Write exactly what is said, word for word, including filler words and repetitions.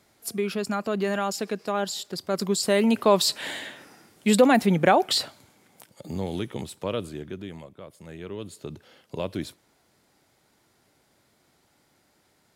Bijušais NATO ģenerālsekretārs, tas pats Guseļņikovs. Jūs domājat, viņi brauks? Nu, likums paredz, ja gadījumā kāds neierodas, tad Latvijas